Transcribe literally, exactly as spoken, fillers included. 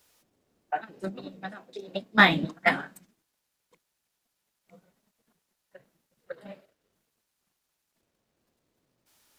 ก็อาจจะมีมาทำคลินิกใหม่นะคะ